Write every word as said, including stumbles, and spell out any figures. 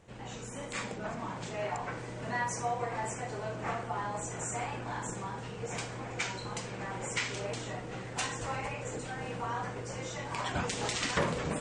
She sits in Beaumont jail. The Max forward has kept a low profile since saying last month he isn't comfortable talking about the situation. Last Friday, his attorney filed a petition on